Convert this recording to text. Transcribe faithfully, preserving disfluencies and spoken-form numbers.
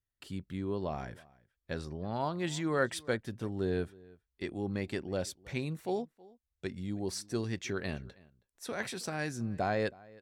keep you alive. As long as you are expected to live, it will make it less painful, but you will still hit your end. So exercise and diet